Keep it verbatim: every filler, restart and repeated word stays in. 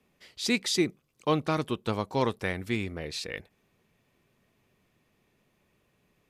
Siksi on tartuttava korteen viimeiseen.